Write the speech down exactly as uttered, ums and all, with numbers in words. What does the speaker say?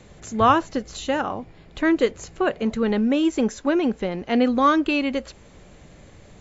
lost its shell, turned its foot into an amazing swimming fin, and elongated its